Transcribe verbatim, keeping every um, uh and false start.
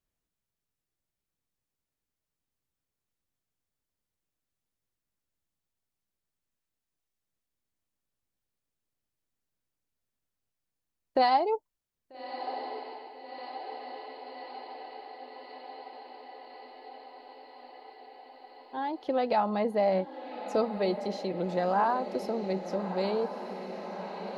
Sério? Ai, que legal, mas é sorvete estilo gelato, sorvete, sorvete.